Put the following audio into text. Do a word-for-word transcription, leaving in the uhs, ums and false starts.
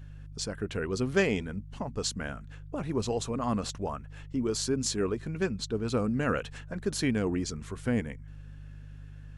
The secretary was a vain and pompous man, but he was also an honest one. He was sincerely convinced of his own merit, and could see no reason for feigning.